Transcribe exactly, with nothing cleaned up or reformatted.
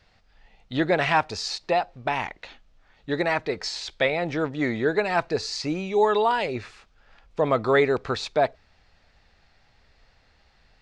you're going to have to step back. You're going to have to expand your view. You're going to have to see your life from a greater perspective.